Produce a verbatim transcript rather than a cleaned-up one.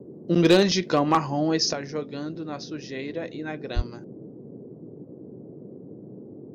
Um grande cão marrom está jogando na sujeira e na grama.